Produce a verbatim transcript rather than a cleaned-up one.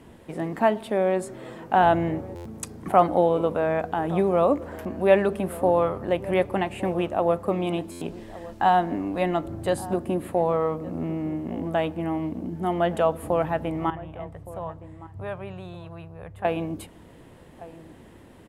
and cultures um, from all over uh, Europe. We are looking for like real connection with our community. Um, we are not just looking for um, like you know normal job for having money and that's all. We are really we, we are trying to